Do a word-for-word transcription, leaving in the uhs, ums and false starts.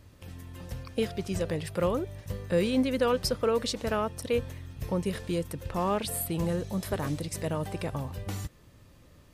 Ich bin Isabel Sproll, eure individualpsychologische Beraterin, und ich biete Paar-, Single- und Veränderungsberatungen an.